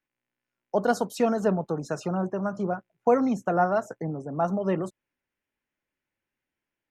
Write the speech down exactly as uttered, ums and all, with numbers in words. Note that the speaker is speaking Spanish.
Otras opciones de motorización alternativa fueron instaladas en los demás modelos